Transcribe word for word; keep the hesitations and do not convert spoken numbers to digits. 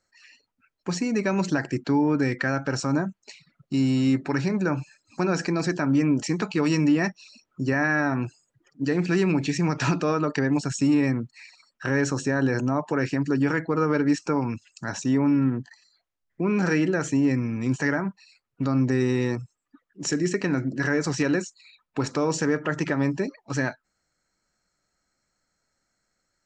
Pues sí, digamos la actitud de cada persona. Y por ejemplo, bueno, es que no sé también, siento que hoy en día ya, ya influye muchísimo todo, todo lo que vemos así en redes sociales, ¿no? Por ejemplo, yo recuerdo haber visto así un, un reel así en Instagram donde se dice que en las redes sociales pues todo se ve prácticamente, o sea,